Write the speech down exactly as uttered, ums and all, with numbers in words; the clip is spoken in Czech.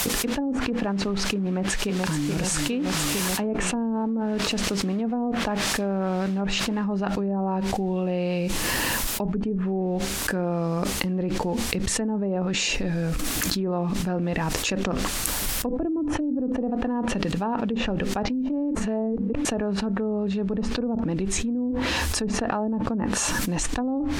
italsky, francouzsky, německy, norsky. A jak sám často zmiňoval, tak norština ho zaujala kvůli obdivu k Henriku Ibsenovi, jehož dílo velmi rád četl. Po promoci v roce devatenáct set dva odešel do Paříže, kde se rozhodl, že bude studovat medicínu, což se ale nakonec nestalo.